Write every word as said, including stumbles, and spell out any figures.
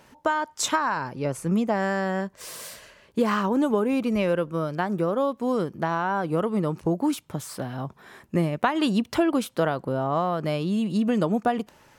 오빠차였습니다. 야, 오늘 월요일이네요, 여러분. 난 여러분, 나 여러분이 너무 보고 싶었어요. 네, 빨리 입 털고 싶더라고요. 네, 이 입을 너무 빨리